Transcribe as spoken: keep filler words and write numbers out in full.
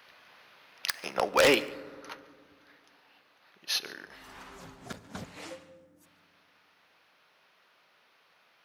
Ain't no way. Yes, sir.